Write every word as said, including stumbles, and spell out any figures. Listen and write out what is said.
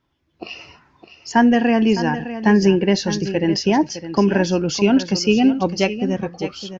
S'han de realitzar tant ingressos diferenciats com resolucions que siguen objecte de recurs.